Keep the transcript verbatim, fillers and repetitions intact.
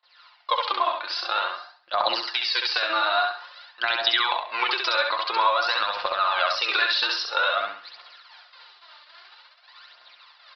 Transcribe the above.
korte mouwtjes. Uh, ja, onze t-shirts zijn uh, in ideal moet het uh, korte mouwen zijn of uh, ja, singletjes. Uh,